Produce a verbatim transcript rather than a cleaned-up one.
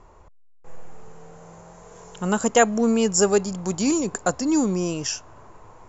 она хотя бы умеет заводить будильник а ты не умеешь